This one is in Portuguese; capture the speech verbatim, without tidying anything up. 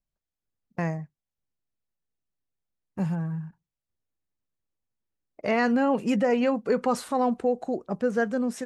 É. Aham. É, não, e daí eu, eu posso falar um pouco, apesar de eu não ser